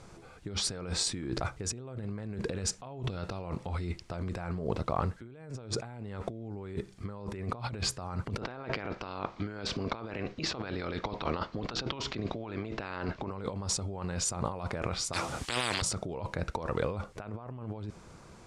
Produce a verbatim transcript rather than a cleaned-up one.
jos ei ole syytä. Ja silloin en mennyt edes autoja talon ohi tai mitään muutakaan. Yleensä jos ääniä kuului, me oltiin kahdestaan, mutta tällä kertaa myös mun kaverin isoveli oli kotona, mutta se tuskin kuuli mitään, kun oli omassa huoneessaan alakerrassa pelaamassa kuulokkeet korvilla. Tän varmaan voisit